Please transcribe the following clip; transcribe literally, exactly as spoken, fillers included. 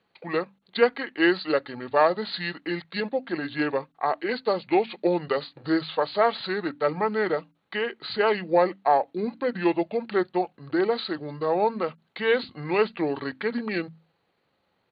ya que es la que me va a decir el tiempo que le lleva a estas dos ondas desfasarse de tal manera que sea igual a un periodo completo de la segunda onda, que es nuestro requerimiento